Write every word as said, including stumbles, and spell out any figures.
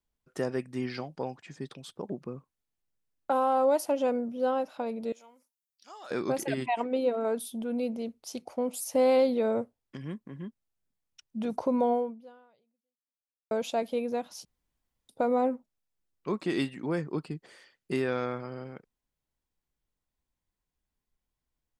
T'es avec des gens pendant que tu fais ton sport ou pas? Ah ouais, ça j'aime bien être avec des gens. Ah, euh, Ouais, ok, ça et tu... permet euh, de se donner des petits conseils euh, Mhm, mhm. de comment bien euh, chaque exercice. C'est pas mal. Ok, et du- ouais, ok. Et, euh,